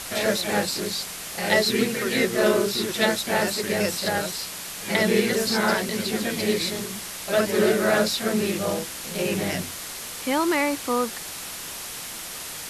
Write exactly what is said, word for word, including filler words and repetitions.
trespasses, as we forgive those who trespass against us. And lead us not into temptation, but deliver us from evil. Amen. Hail Mary, full of